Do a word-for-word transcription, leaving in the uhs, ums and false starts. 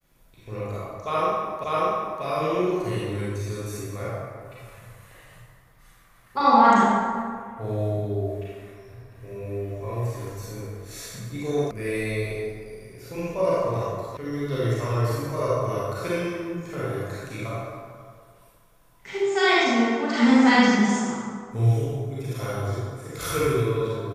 뭐랄까 빵, 빵, 빵으로 돼 있는 디저트인가요? 어, 맞아. 오, 오, 빵 디저트. 이거 내 손바닥보다 평균적인 사람의 손바닥보다 큰 편이야, 크기가? 큰 사이즈도 있고 작은 사이즈도 있어. 오, 이렇게 다양하지? 색깔을 넣어가지고